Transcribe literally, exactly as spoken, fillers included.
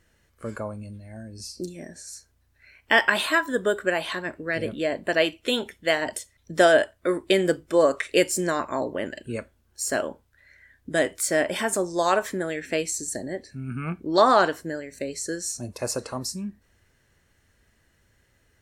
for going in there. Is Yes. I have the book, but I haven't read yep. it yet. But I think that the in the book, it's not all women. Yep. So, but uh, it has a lot of familiar faces in it. Mm-hmm. A lot of familiar faces. And Tessa Thompson?